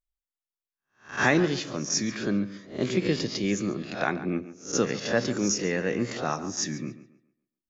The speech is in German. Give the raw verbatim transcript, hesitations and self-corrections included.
Heinrich von Zütphen entwickelte Thesen und Gedanken zur Rechtfertigungslehre in klaren Zügen.